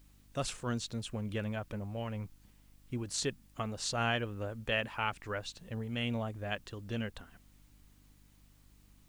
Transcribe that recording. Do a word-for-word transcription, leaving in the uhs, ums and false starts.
Thus, for instance, when getting up in the morning, he would sit on the side of the bed half-dressed and remain like that till dinner time.